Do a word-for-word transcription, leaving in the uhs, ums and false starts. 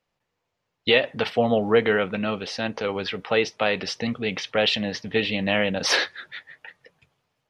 Yet, the formal rigor of the Novecento was replaced by a distinctly expressionist visionariness.